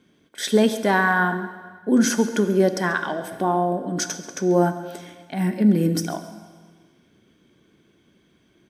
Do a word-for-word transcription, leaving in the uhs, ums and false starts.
schlechter, unstrukturierter Aufbau und Struktur äh, im Lebenslauf.